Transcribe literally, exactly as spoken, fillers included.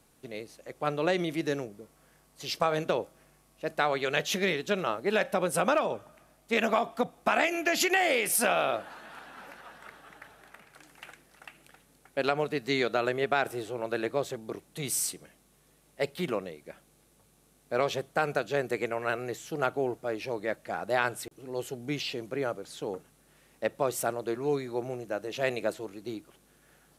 cinese, e quando lei mi vide nudo si spaventò. Cioè, io non ci credo, cioè no, che lei sta pensando, ma no, tiene qualche parente cinese. Per l'amor di Dio, dalle mie parti sono delle cose bruttissime, e chi lo nega? Però c'è tanta gente che non ha nessuna colpa di ciò che accade, anzi lo subisce in prima persona. E poi stanno dei luoghi comuni da decenni che sono ridicoli.